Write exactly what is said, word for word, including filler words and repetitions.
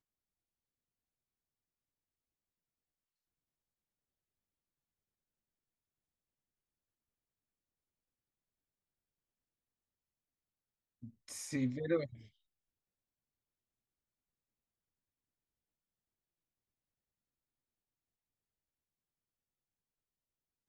Sí, pero